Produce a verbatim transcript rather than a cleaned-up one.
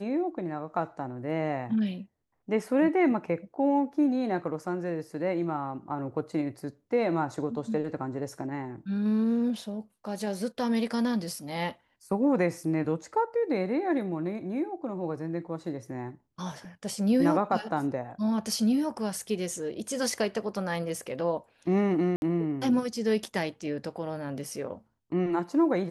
ニューヨークに長かったので、はい。で、それで、まあ、結婚を機に、なんかロサンゼルスで今、あの、こっちに移って、まあ、仕事をしてるって感じですかね。うーん、そっか。じゃあずっとアメリカなんですね。そうですね。どっちかっていうと、エルエー よりもね、ニューヨークの方が全然詳しいですね。あ、私ニューヨークは、長かったんで。うん私ニューヨークは好きです。一度しか行ったことないんですけど、うんうんう絶対もうん。一度行きたいっていうところなんですよ。うん、あっちの方がいい